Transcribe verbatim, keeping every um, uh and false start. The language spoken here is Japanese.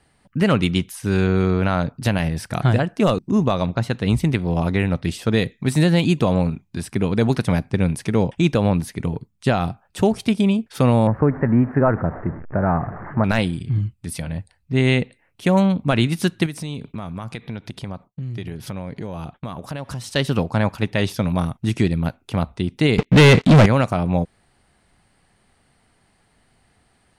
での利率な、じゃないですか。はい、で、あれっていうのは、ウーバーが昔やったインセンティブを上げるのと一緒で、別に全然いいとは思うんですけど、で、僕たちもやってるんですけど、いいと思うんですけど、じゃあ、長期的に、その、そういった利率があるかって言ったら、まあ、ないですよね。うん、で、基本、まあ利率って別に、まあマーケットによって決まってる、うん、その、要は、まあお金を貸したい人とお金を借りたい人の、まあ、需給でま決まっていて、で、今世の中はもう、